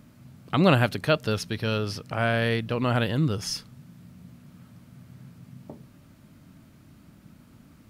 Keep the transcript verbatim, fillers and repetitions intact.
I'm going to have to cut this because I don't know how to end this.